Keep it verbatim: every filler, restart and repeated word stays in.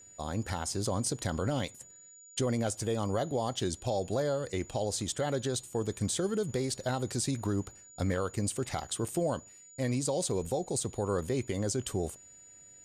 Line passes on September ninth. Joining us today on RegWatch is Paul Blair, a policy strategist for the conservative-based advocacy group Americans for Tax Reform. And he's also a vocal supporter of vaping as a tool.